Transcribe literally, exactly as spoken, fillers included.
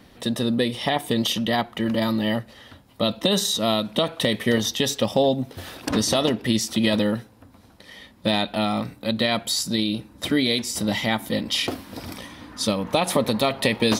to the big half-inch adapter down there. But this uh, duct tape here is just to hold this other piece together that uh, adapts the three eighths to the half-inch. So that's what the duct tape is.